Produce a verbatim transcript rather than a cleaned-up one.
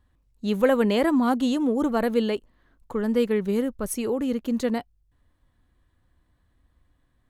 இவ்வளவு நேரம் ஆகியும் ஊர் வரவில்லை. குழந்தைகள் வேறு பசியோடு இருக்கின்றன.